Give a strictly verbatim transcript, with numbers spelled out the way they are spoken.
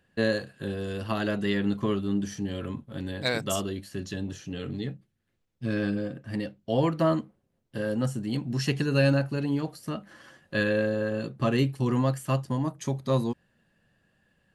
de e, hala değerini koruduğunu düşünüyorum. Hani Evet. daha da yükseleceğini düşünüyorum diye. Ee, hani oradan e, nasıl diyeyim, bu şekilde dayanakların yoksa e, parayı korumak, satmamak çok daha zor.